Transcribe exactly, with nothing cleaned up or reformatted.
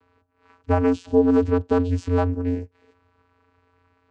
라는 소문을 들었던 이슬람군이